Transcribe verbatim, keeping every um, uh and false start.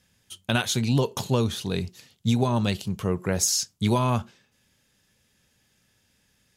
and actually look closely, you are making progress. You are